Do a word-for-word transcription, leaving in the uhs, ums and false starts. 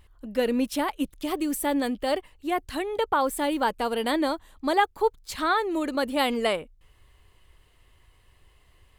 गरमीच्या इतक्या दिवसांनंतर या थंड पावसाळी वातावरणानं मला खूप छान मूडमध्ये आणलंय.